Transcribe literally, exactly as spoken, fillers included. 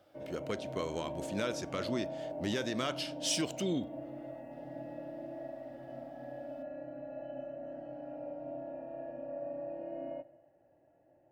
Puis après, tu peux avoir un beau final, c'est pas joué. Mais il y a des matchs, surtout...